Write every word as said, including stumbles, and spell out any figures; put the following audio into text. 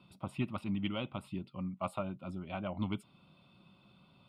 es passiert, was individuell passiert und was halt, also er hat ja auch Nowitzki